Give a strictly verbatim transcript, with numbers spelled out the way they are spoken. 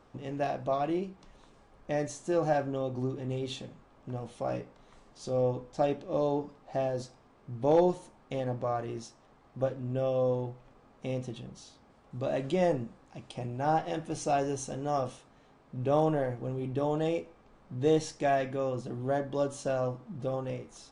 in that body and still have no agglutination, no fight. So type O has both antibodies but no antigens. But again, I cannot emphasize this enough. Donor, when we donate, this guy goes, the red blood cell donates.